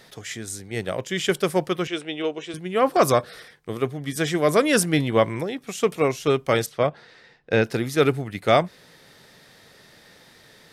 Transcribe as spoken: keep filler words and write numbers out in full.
to się zmienia. Oczywiście w T V P to się zmieniło, bo się zmieniła władza. No w Republice się władza nie zmieniła. No i proszę, proszę Państwa, Telewizja Republika